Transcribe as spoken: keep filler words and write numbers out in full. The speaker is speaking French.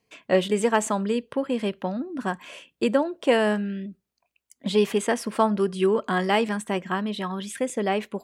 Euh, je les ai rassemblés pour y répondre. Et donc, euh, j'ai fait ça sous forme d'audio, un live Instagram, et j'ai enregistré ce live pour